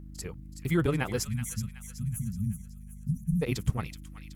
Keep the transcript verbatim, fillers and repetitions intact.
too. If you were building that list at the age of twenty,